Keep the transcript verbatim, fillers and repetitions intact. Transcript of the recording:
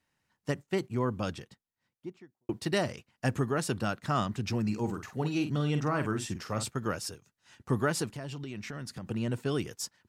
that fit your budget. Get your quote today at Progressive dot com to join the over twenty-eight million drivers who trust Progressive. Progressive Casualty Insurance Company and Affiliates.